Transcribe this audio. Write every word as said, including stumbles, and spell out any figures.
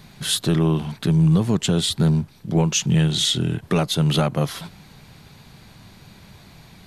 w stylu tym nowoczesnym, łącznie z placem zabaw.